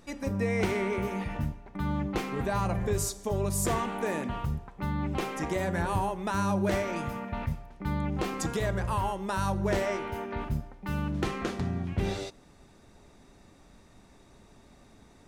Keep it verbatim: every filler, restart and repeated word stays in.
The day without a fistful of something to get me on my way, to get me on my way.